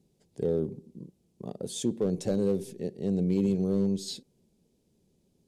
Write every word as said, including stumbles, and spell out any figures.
They're uh, super attentive in, in the meeting rooms.